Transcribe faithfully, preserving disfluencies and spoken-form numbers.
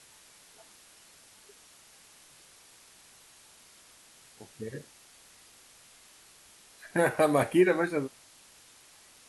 اوكي. ما اكيد يا باشا.